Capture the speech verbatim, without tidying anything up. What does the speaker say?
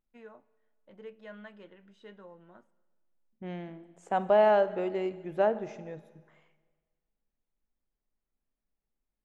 Diyor. E, direkt yanına gelir, bir şey de olmaz. Hmm, sen bayağı böyle güzel düşünüyorsun.